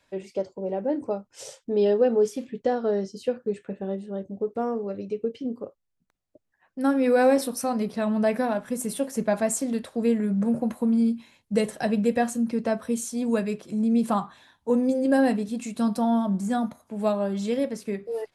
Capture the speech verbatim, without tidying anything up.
jusqu'à trouver la bonne, quoi. Mais euh, ouais, moi aussi, plus tard, euh, c'est sûr que je préférais vivre avec mon copain ou avec des copines, quoi. Non, mais ouais, ouais, sur ça, on est clairement d'accord. Après, c'est sûr que c'est pas facile de trouver le bon compromis, d'être avec des personnes que tu apprécies ou avec limite, enfin, au minimum avec qui tu t'entends bien pour pouvoir euh, gérer. Parce que Ouais.